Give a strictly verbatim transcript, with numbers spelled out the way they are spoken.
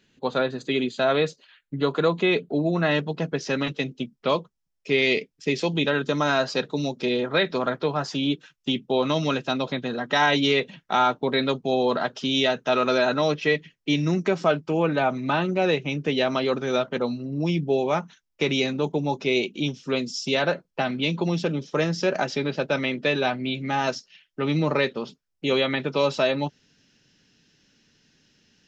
cosas de ese estilo. Y sabes, yo creo que hubo una época, especialmente en TikTok, que se hizo viral el tema de hacer como que retos, retos así, tipo, no molestando gente en la calle, ah, corriendo por aquí a tal hora de la noche, y nunca faltó la manga de gente ya mayor de edad, pero muy boba, queriendo como que influenciar también como hizo el influencer, haciendo exactamente las mismas, los mismos retos. Y obviamente todos sabemos